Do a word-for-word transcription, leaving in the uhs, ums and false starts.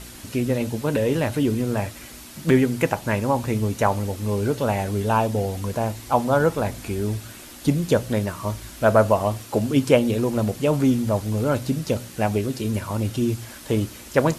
kia, cho nên cũng có để ý là ví dụ như là build trong cái tập này đúng không, thì người chồng là một người rất là reliable, người ta ông đó rất là kiểu chính trực này nọ, và bà vợ cũng y chang vậy luôn, là một giáo viên và một người rất là chính trực, làm việc với chị nhỏ này kia. Thì trong cái